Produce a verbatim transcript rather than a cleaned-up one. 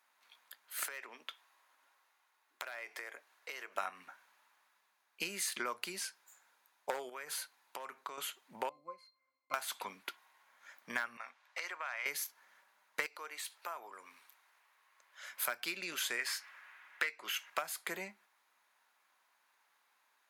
ferunt praeter herbam. Is locis oves porcos boves pascunt, nam herba est pecoris Paulum. Facilius est pecus pascere